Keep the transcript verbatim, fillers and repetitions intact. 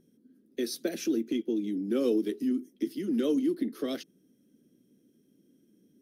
especially people you know that you, if you know you can crush